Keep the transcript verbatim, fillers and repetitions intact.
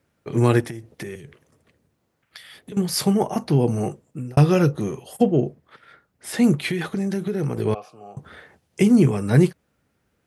生まれていって、でもその後はもう長らく、ほぼせんきゅうひゃくねんだいぐらいまでは、その絵には何か